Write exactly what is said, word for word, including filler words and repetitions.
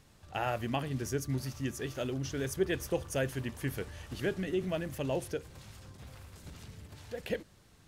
Ah, wie mache ich denn das jetzt? Muss ich die jetzt echt alle umstellen? Es wird jetzt doch Zeit für die Pfiffe. Ich werde mir irgendwann im Verlauf der... Der Camp...